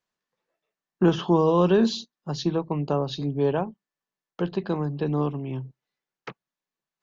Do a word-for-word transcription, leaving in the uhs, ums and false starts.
Los jugadores, así lo contaba Silvera, prácticamente no dormían.